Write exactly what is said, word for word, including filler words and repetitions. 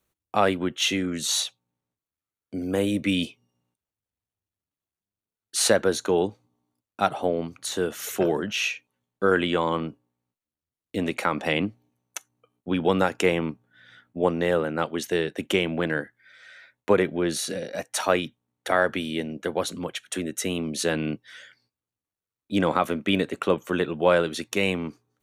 I would choose maybe Seba's goal at home to Forge early on in the campaign. We won that game one nil, and that was the, the game winner. But it was a, a tight derby, and there wasn't much between the teams. And, you know, having been at the club for a little while, it was a game